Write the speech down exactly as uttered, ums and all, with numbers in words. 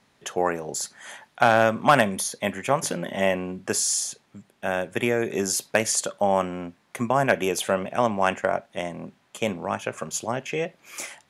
tutorials. Uh, my name's Andrew Johnson, and this uh, video is based on combined ideas from Alan Weintraub and Ken Reiter from SlideShare.